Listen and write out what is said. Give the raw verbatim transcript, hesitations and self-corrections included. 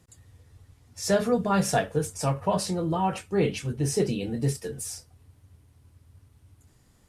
Several bicyclists are crossing a large bridge with the city in the distance.